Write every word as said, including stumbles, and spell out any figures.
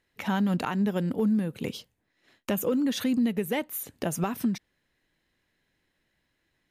kann und anderen unmöglich. Das ungeschriebene Gesetz, das Waffen